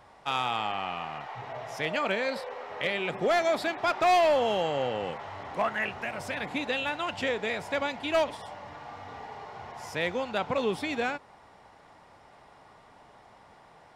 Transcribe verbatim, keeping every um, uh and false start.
Ah, señores, el juego se empató con el tercer hit en la noche de Esteban Quiroz. Segunda producida.